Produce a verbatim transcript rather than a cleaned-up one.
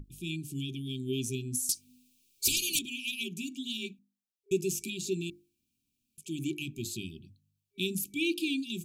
thing for other wrong reasons. So I don't know, but I, I did like the discussion after the episode. And speaking of